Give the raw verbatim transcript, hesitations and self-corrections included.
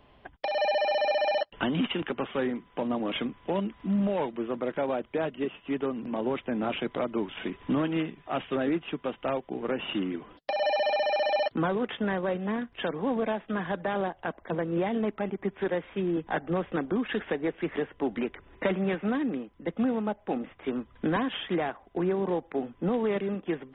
Онищенко по своим полномочиям, он мог бы забраковать пять-десять видов молочной нашей продукции, но не остановить всю поставку в Россию. Молочная война черговый раз нагадала об колониальной политике России относно бывших советских республик. Коли не з нами, так мы вам отпомстим. Наш шлях у Европу, новые рынки